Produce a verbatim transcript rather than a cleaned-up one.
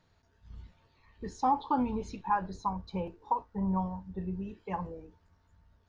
Le centre municipal de santé porte le nom de Louis Fermier.